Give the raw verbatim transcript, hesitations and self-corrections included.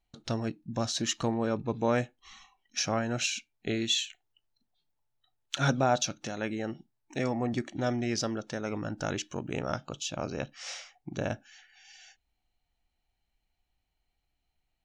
Tudtam, hogy basszus, komolyabb a baj, sajnos, és hát bárcsak tényleg ilyen, jó, mondjuk nem nézem le tényleg a mentális problémákat se azért, de